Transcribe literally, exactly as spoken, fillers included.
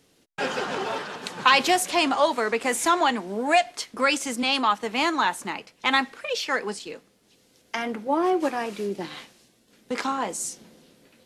I just came over because someone ripped Grace's name off the van last night, and I'm pretty sure it was you. And why would I do that? Because